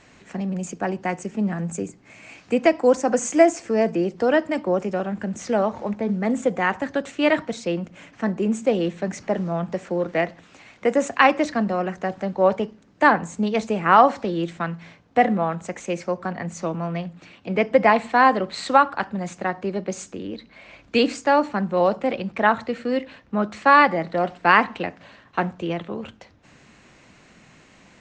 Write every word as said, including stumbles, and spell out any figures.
van die munisipaliteit se finansies. Die tekort sal beslis voortduur totdat Nugati daarin kan slaag om ten minste dertig tot veertig persent van diensteheffings per maand te vorder. Dit is uiters skandalig dat Nugati tans nie eers die helfte hiervan per maand suksesvol kan insamel nie, en dit bedui verder op swak administratiewe bestuur. Diefstal van water en kragtoevoer moet verder daadwerklik hanteer word.